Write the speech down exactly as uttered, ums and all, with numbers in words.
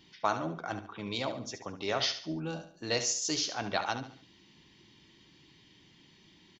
Spannung an Primär- und Sekundärspule lässt sich an der An